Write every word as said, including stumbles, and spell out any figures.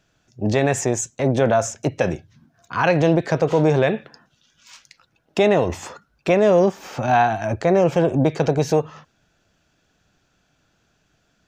Genesis, Exodus ইত্যাদি। আরেকজন বিখ্যাত কবি হলেন কেনেউলফ। কেনেউলফ কেনেউলফের বিখ্যাত কিছু